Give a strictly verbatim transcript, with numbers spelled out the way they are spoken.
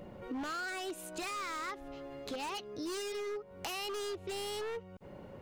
My staff get you anything?